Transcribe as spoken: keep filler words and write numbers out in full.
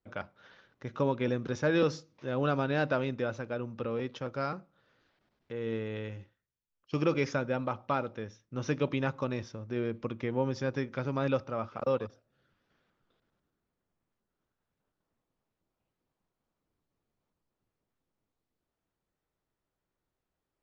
acá. Que es como que el empresario de alguna manera también te va a sacar un provecho acá. Eh, yo creo que es de ambas partes. No sé qué opinás con eso, de- porque vos mencionaste el caso más de los trabajadores.